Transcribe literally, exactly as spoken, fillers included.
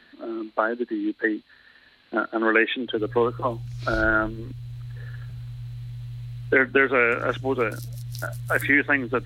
uh, by the D U P uh, in relation to the protocol. Um, there, there's, a, I suppose, a, a few things that